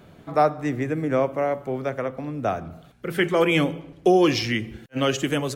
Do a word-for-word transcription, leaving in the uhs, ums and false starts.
Dado devido melhor para o povo daquela comunidade. Prefeito Laurinho, hoje nós tivemos